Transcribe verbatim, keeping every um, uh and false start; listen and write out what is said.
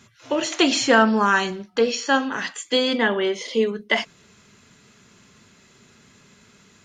Wrth deithio ymlaen, daethom at dŷ newydd rhyw degawd yn ôl.